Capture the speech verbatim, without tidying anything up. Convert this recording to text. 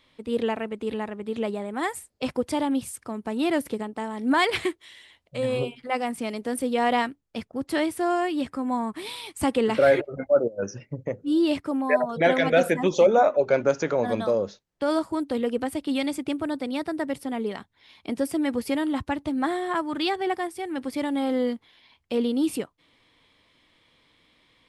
repetirla, repetirla, repetirla y además escuchar a mis compañeros que cantaban mal eh, la canción. Entonces yo ahora escucho eso y es como, sáquenla. Trae tus memorias. Y es como ¿Al final cantaste tú traumatizante. sola o cantaste como No, con no, todos? todos juntos. Lo que pasa es que yo en ese tiempo no tenía tanta personalidad. Entonces me pusieron las partes más aburridas de la canción, me pusieron el, el inicio.